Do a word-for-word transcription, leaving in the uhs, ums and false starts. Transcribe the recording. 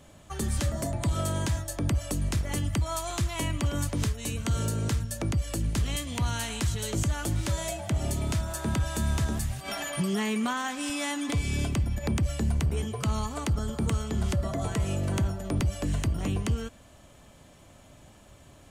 Ngày mai em đi biển có bâng khuâng gọi